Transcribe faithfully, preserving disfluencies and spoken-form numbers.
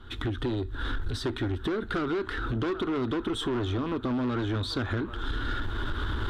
difficultés sécuritaires qu'avec d'autres d'autres sous-régions, notamment la région Sahel,